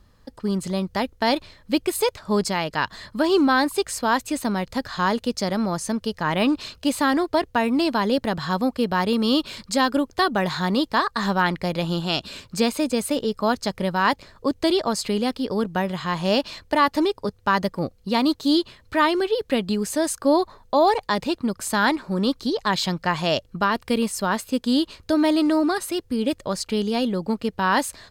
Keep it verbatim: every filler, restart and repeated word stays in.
Queensland तट पर विकसित हो जाएगा। वहीं मानसिक स्वास्थ्य समर्थक हाल के चरम मौसम के कारण किसानों पर पड़ने वाले प्रभावों के बारे में जागरूकता बढ़ाने का आह्वान कर रहे हैं। जैसे जैसे एक और चक्रवात उत्तरी ऑस्ट्रेलिया की ओर बढ़ रहा है, प्राथमिक उत्पादकों यानी कि प्राइमरी प्रोड्यूसर्स को और अधिक नुकसान होने की आशंका है। बात करें स्वास्थ्य की तो मेलेनोमा से पीड़ित ऑस्ट्रेलियाई लोगों के पास